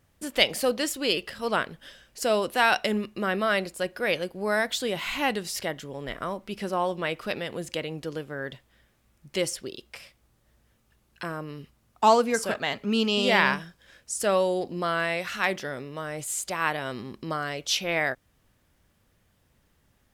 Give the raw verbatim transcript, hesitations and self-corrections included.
the thing. So this week, hold on. So that in my mind, it's like, great, like we're actually ahead of schedule now because all of my equipment was getting delivered this week. Um, all of your so, equipment, meaning? Yeah. So my Hydrum, my Statim, my chair.